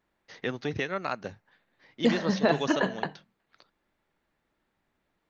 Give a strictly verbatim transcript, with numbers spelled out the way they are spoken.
Eu não tô entendendo nada. E mesmo assim eu tô gostando muito.